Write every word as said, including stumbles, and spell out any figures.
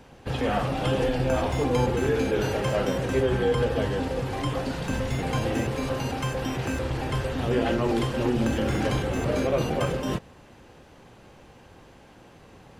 Yeah, and I also know what it is that I try to get it there, that's like it. I know, know you can do that.